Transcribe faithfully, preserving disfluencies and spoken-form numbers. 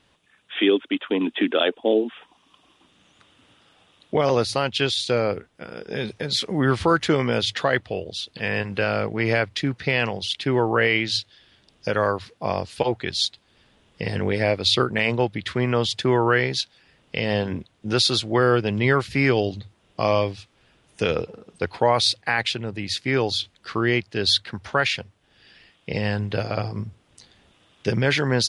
fields between the two dipoles? Well, it's not just uh, it's, we refer to them as tripoles, and uh, we have two panels, two arrays that are uh, focused, and we have a certain angle between those two arrays, and this is where the near field of the the cross action of these fields create this compression, and um, the measurements